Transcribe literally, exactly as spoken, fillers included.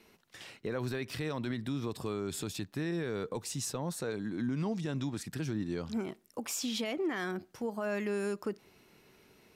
Et alors, vous avez créé en deux mille douze votre société euh, Oxysens. Le, le nom vient d'où? Parce qu'il est très joli d'ailleurs. Oxygène pour euh, le côté